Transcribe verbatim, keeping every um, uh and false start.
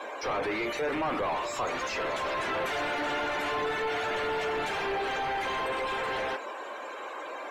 جاده کرمان را خواهید شد.